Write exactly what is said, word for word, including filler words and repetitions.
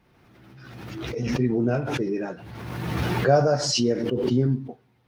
el Tribunal Federal cada cierto tiempo